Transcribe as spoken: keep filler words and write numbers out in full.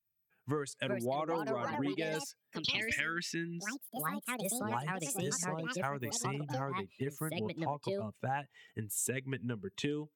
Versus Eduardo, Eduardo Rodriguez, Rodriguez comparisons, likes, dislikes, how they sing, how they, how they sing, how they different. We'll talk about that in segment number two.